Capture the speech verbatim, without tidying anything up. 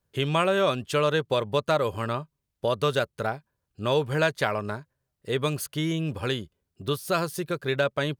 ହିମାଳୟ ଅଞ୍ଚଳରେ ପର୍ବତାରୋହଣ, ପଦଯାତ୍ରା, ନୌଭେଳା ଚାଳନା ଏବଂ ସ୍କିଇଂ ଭଳି ଦୁଃସାହସିକ କ୍ରୀଡା ପାଇଁ